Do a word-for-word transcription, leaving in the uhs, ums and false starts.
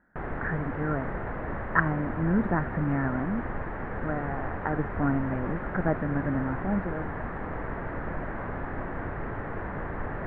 couldn't do it. I moved back to Maryland, where I was born and raised, because I'd been living in Los Angeles.